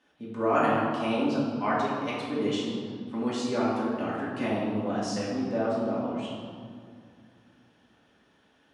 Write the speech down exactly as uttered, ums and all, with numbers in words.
He brought out Kane's Arctic expedition, from which the author, Doctor Kane, will ask seventy thousand dollars.